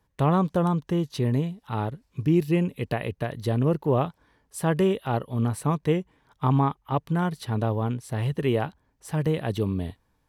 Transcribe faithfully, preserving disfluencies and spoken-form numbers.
ᱛᱟᱲᱟᱢ ᱛᱟᱲᱟᱢ ᱛᱮ ᱪᱮᱬᱮ ᱟᱨ ᱵᱤᱨ ᱨᱮᱱ ᱮᱴᱟᱜ ᱮᱴᱟᱜ ᱡᱟᱱᱣᱟᱨ ᱠᱚᱣᱟᱜ ᱥᱟᱰᱮ ᱟᱨ ᱚᱱᱟ ᱥᱟᱣᱛᱮ ᱟᱢᱟᱜ ᱟᱯᱱᱟᱨ ᱪᱷᱟᱸᱫᱟᱣᱟᱱ ᱥᱟᱸᱦᱮᱫ ᱨᱮᱭᱟᱜ ᱥᱟᱰᱮ ᱟᱸᱡᱚᱢ ᱢᱮ ᱾